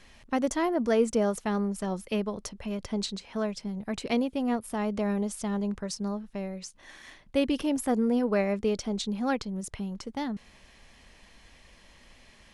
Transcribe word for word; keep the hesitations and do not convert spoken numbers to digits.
By the time the Blaisdells found themselves able to pay attention to Hillerton or to anything outside their own astounding personal affairs, they became suddenly aware of the attention Hillerton was paying to them.